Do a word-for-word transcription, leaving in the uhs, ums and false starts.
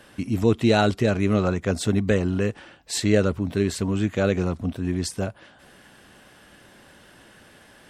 I, i voti alti arrivano dalle canzoni belle, sia dal punto di vista musicale che dal punto di vista